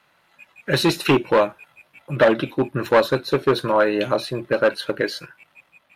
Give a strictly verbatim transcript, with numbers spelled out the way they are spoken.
Es ist Februar, und all die guten Vorsätze fürs neue Jahr sind bereits vergessen.